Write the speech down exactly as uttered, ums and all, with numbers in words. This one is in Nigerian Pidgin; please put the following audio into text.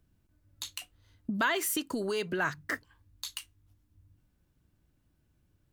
Bicycle wey black.